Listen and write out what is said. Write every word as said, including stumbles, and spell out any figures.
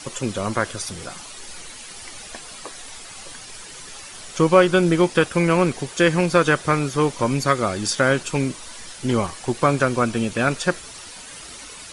호 총장은 밝혔습니다. 조 바이든 미국 대통령은 국제형사재판소 검사가 이스라엘 총리와 국방장관 등에 대한 체포